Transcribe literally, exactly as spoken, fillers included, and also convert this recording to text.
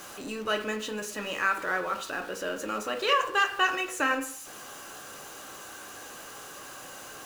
You like mentioned this to me after I watched the episodes, and I was like, yeah, that, that makes sense.